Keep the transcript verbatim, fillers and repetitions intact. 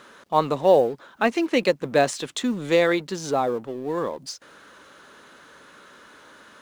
On the whole, I think they get the best of two very desirable worlds.